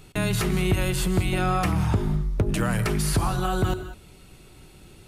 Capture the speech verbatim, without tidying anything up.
Shimmy, yeah, shimmy, yeah. Drink. Swalla la.